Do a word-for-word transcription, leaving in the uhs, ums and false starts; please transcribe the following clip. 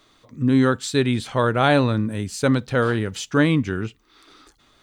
New York City's Hart Island, a cemetery of strangers.